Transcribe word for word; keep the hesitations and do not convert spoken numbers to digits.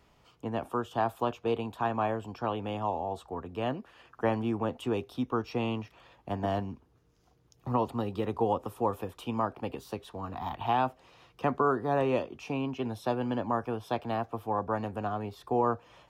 In that first half, Fletch Bating, Ty Myers, and Charlie Mayhall all scored again. Grandview went to a keeper change and then would ultimately get a goal at the four fifteen mark to make it six one at half. Kemper got a change in the seven-minute mark of the second half before a Brendan Vanami score,